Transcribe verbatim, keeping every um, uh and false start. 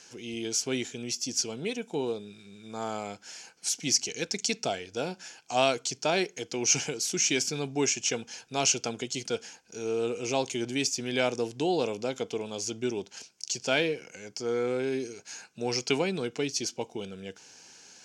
и своих инвестиций в Америку на, в списке, это Китай, да, а Китай это уже существенно больше, чем наши там каких-то э, жалких двести миллиардов долларов, да, которые у нас заберут. Китай это может и войной пойти спокойно, мне кажется.